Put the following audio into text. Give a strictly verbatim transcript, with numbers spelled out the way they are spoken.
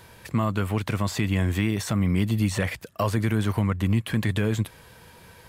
Maar de voorzitter van C D V, Sami Medi, die zegt, als ik de Reuze Gommer die nu twintigduizend